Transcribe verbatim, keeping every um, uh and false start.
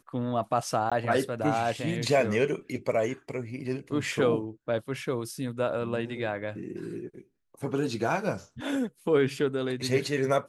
com a passagem, a Vai pro hospedagem Rio e o de show. Janeiro e pra ir pro Rio de Janeiro pra O um show? show, vai pro show, sim, o da Lady Meu Gaga. Deus. Foi pra Lady Gaga? Foi o show da Lady Gaga. Gente, ele na,